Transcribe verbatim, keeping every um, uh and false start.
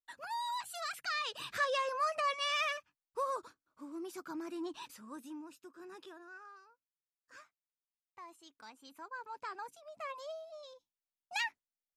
しわしかい、早いもんだね。お、大晦日までに掃除もしとかなきゃな。年越しそばも楽しみだね。な、